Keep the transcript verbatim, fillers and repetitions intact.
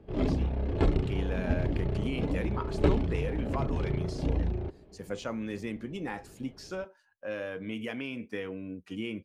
Eh sì, che il, che il cliente è rimasto per il valore mensile. Se facciamo un esempio di Netflix, eh, mediamente un cliente